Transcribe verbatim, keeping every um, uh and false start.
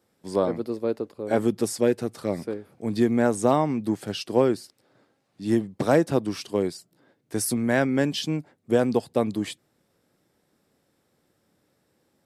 sagen. Er wird das weitertragen. Er wird das weitertragen. Safe. Und je mehr Samen du verstreust, je breiter du streust, desto mehr Menschen werden doch dann durch